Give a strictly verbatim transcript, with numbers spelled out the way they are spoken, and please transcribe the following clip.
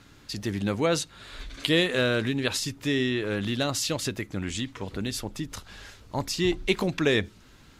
cité villeneuvoise, qu'est euh, l'université euh, Lilin Sciences et Technologies, pour donner son titre entier et complet.